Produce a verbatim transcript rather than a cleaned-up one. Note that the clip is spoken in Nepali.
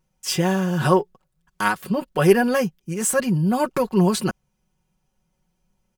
छ्या हौ, आफ्नो पहिरनलाई यसरी नटोक्नुहोस् न।